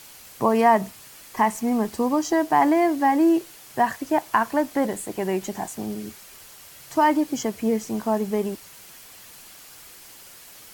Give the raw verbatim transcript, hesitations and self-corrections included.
باید تصمیم تو باشه، بله، ولی وقتی که عقلت برسه که داری چه تصمیم میگیری. تو اگه پیش پیرسینگ کاری بری